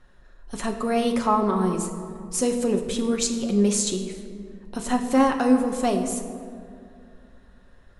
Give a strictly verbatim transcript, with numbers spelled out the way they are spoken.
of her grey calm eyes, so full of purity and mischief, of her fair oval face,